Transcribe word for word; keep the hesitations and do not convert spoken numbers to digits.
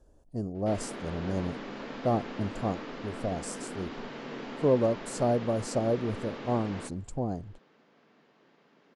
In less than a minute, Dot and Tot were fast asleep, curled up side by side with their arms entwined.